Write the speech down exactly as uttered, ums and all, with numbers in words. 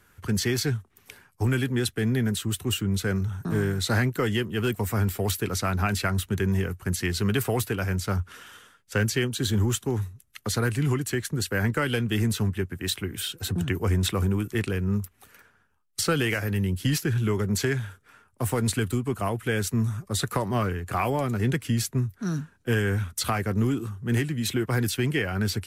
prinsesse. Hun er lidt mere spændende end hans hustru, synes han. Mm. Øh, så han går hjem. Jeg ved ikke, hvorfor han forestiller sig, at han har en chance med den her prinsesse, men det forestiller han sig. Så han tager hjem til sin hustru, og så er der et lille hul i teksten desværre. Han gør et eller andet ved hende, så hun bliver bevidstløs. Altså bedøver mm. hende, slår hende ud, et eller andet. Så lægger han hende i en kiste, lukker den til, og får den slæbt ud på gravpladsen. Og så kommer øh, graveren og henter kisten, mm. øh, trækker den ud. Men heldigvis løber han et svinkeærne, så